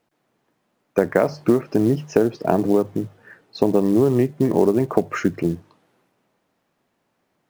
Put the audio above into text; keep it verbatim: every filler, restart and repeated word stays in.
Der Gast durfte nicht selbst antworten, sondern nur nicken oder den Kopf schütteln.